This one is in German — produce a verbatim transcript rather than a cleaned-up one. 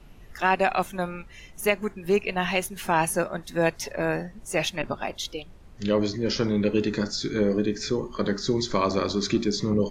gerade auf einem sehr guten Weg in der heißen Phase und wird äh, sehr schnell bereitstehen. Ja, wir sind ja schon in der Redaktion, Redaktionsphase, also es geht jetzt nur noch